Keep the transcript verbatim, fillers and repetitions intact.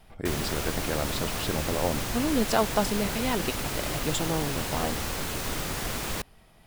ihmisillä tietenkin elämässä joskus silloin tällä on. Mä luulen, että se auttaa sille ehkä jälkikäteen, jos on ollut jotain